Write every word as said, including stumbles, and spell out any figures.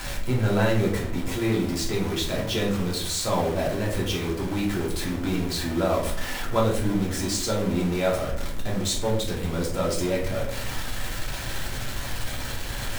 In the language can be clearly distinguished that gentleness of soul, that lethargy of the weaker of two beings who love, one of whom exists only in the other, and responds to him as does the echo.